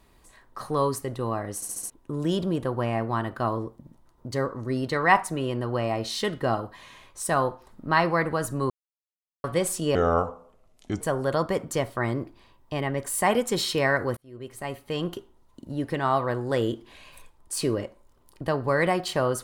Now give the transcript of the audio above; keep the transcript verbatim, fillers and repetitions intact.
close the doors, lead me the way I want to go, di- redirect me in the way I should go. So my word was move. This year, it's a little bit different, and I'm excited to share it with you because I think you can all relate to it. The word I chose